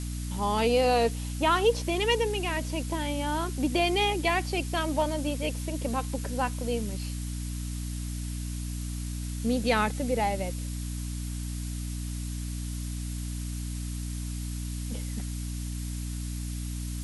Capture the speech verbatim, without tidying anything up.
Hayır. Ya hiç denemedin mi gerçekten ya? Bir dene gerçekten bana diyeceksin ki bak bu kız haklıymış. Midye artı bira evet.